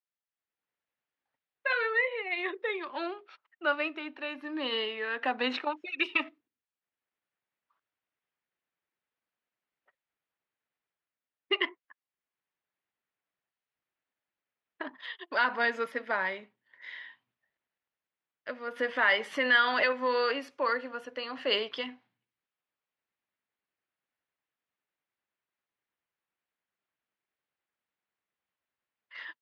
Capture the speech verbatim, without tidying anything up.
Não, eu errei, eu tenho um noventa e três e meio, eu acabei de conferir. Ah, mas você vai. Você vai, senão eu vou expor que você tem um fake.